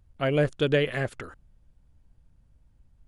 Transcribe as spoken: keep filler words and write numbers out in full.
I left the day after.